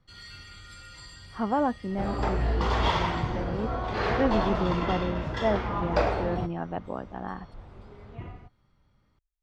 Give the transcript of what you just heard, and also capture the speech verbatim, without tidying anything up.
Ha valaki nem frissíti a rendszerét, rövid időn belül fel fogják törni a weboldalát.